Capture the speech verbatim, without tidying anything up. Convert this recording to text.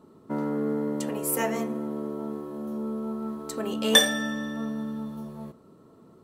twenty-seven, twenty-eight,